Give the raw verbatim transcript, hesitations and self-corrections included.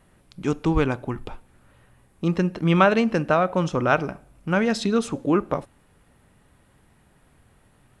Yo tuve la culpa. Intent- mi madre intentaba consolarla. No había sido su culpa.